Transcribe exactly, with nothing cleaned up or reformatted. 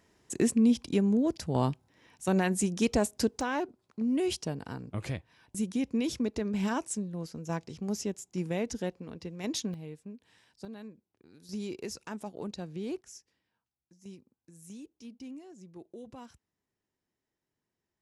Es ist nicht ihr Motor, sondern sie geht das total nüchtern an. Okay. Sie geht nicht mit dem Herzen los und sagt, ich muss jetzt die Welt retten und den Menschen helfen, sondern sie ist einfach unterwegs, sie sieht die Dinge, sie beobachtet